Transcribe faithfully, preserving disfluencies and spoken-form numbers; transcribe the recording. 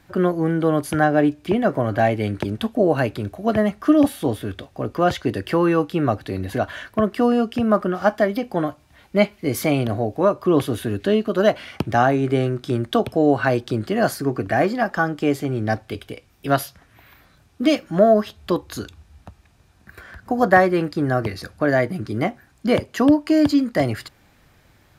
の運動のつながりっていうのはこの大臀筋と広背筋。ここでね、クロスをすると。これ詳しく言うと胸陽筋膜というんですが、この胸陽筋膜のあたりでこのね、繊維の方向がクロスするということで、大臀筋と広背筋っていうのがすごく大事な関係性になってきています。で、もう一つ。ここ大臀筋なわけですよ。これ大臀筋ね。で、長径靭帯に